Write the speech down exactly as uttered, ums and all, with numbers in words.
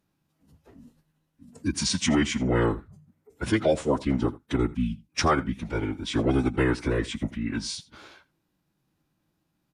it's a situation where I think all four teams are going to be trying to be competitive this year. Whether the Bears can actually compete is